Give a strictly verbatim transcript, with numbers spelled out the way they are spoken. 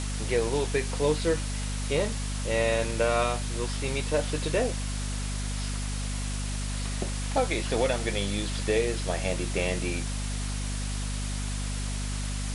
and get a little bit closer in, and uh, you'll see me test it today. Okay, so what I'm going to use today is my handy dandy